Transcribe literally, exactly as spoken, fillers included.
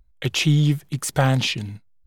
Achieve expansion.